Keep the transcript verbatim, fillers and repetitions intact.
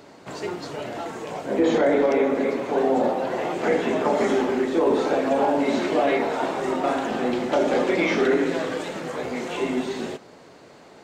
And just for anybody looking for printed copies of the results, they are on display at the back of the photo finish room, which is